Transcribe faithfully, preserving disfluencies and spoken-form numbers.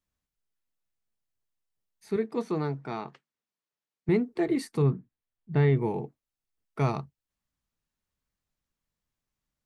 それこそなんか、メンタリスト ダイゴ が